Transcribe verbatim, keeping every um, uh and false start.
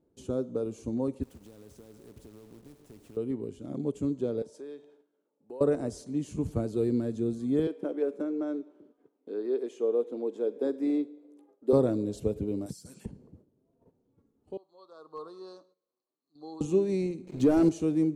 شاید برای شما که تو جلسه از ابتدا بودید تکراری باشه، اما چون جلسه بار اصلیش رو فضای مجازیه، طبیعتاً من یه اشارات مجددی دارم نسبت به مسئله. خب ما درباره موضوعی جمع شدیم